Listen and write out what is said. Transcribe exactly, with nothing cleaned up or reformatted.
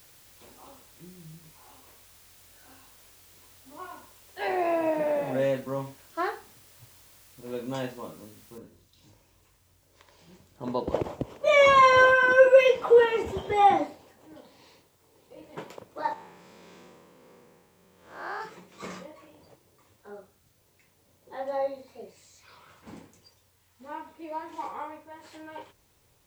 Red, bro. Huh? They look nice, one. Humble. Merry Christmas. What? Huh? Oh. I got you this. Mom, can you watch my army fest tonight?